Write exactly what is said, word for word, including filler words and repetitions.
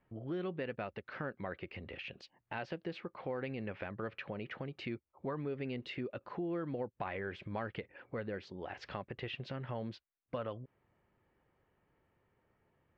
A little bit about the current market conditions. As of this recording in November of twenty twenty-two, we're moving into a cooler, more buyer's market where there's less competitions on homes, but a